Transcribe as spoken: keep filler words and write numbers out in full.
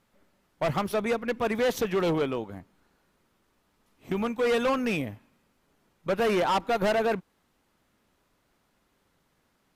और हम सभी अपने परिवेश से जुड़े हुए लोग हैं। ह्यूमन कोई एलोन नहीं है। बताइए, आपका घर अगर